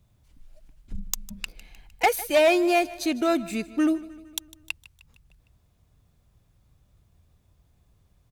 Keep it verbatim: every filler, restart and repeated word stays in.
Esiae nye tsiɖodzikplu.